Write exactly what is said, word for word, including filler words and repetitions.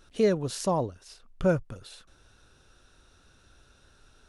Here was solace, purpose.